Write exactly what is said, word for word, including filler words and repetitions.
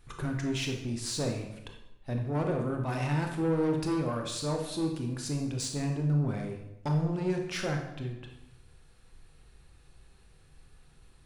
The country should be saved, and whatever by half loyalty or self-seeking seemed to stand in the way only attracted